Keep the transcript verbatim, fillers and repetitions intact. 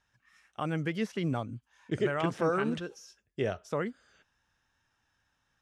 Unambiguously none. There are some candidates. Yeah. Sorry?